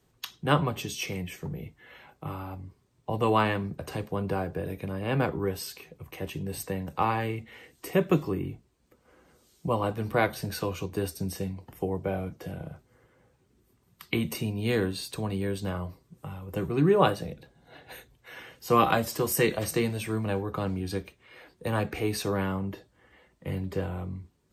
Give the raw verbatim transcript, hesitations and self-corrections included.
not much has changed for me. Um, although I am a type one diabetic and I am at risk of catching this thing, I typically, well, I've been practicing social distancing for about uh, eighteen years, twenty years now, uh, without really realizing it. So I still say, I stay in this room and I work on music and I pace around and, um,